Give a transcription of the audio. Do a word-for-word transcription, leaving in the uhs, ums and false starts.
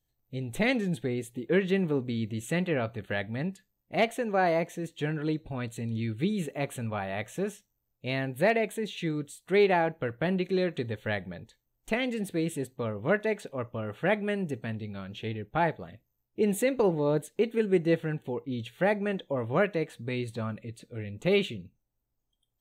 In tangent space, the origin will be the center of the fragment. X and Y axis generally points in U V's X and Y axis, and Z axis shoots straight out perpendicular to the fragment. Tangent space is per vertex or per fragment depending on shader pipeline. In simple words, it will be different for each fragment or vertex based on its orientation.